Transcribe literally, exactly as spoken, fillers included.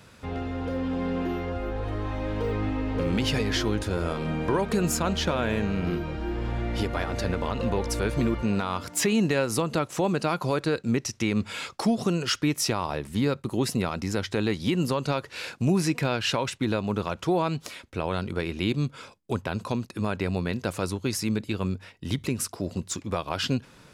Michael Schulte, Broken Sunshine. Hier bei Antenne Brandenburg, zwölf Minuten nach zehn, der Sonntagvormittag, heute mit dem Kuchen-Spezial. Wir begrüßen ja an dieser Stelle jeden Sonntag Musiker, Schauspieler, Moderatoren, plaudern über ihr Leben. Und dann kommt immer der Moment, da versuche ich sie mit ihrem Lieblingskuchen zu überraschen.